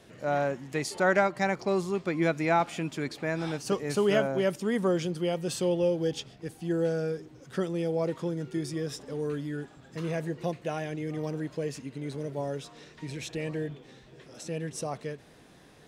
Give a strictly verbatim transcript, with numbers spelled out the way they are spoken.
Uh, they start out kind of closed loop, but you have the option to expand them. If so, if, so we have uh, we have three versions. We have the Solo, which if you're a, currently a water cooling enthusiast, or you're and you have your pump die on you and you want to replace it, you can use one of ours. These are standard uh, standard socket.